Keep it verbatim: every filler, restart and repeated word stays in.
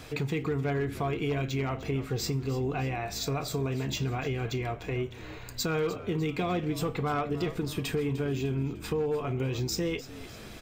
Configure and verify E R G R P for a single A S, so that's all they mention about E R G R P. So in the guide we talk about the difference between version four and version six.